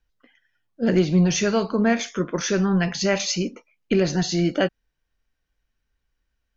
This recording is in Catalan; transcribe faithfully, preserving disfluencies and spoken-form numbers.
La disminució del comerç proporciona un exèrcit i les necessitats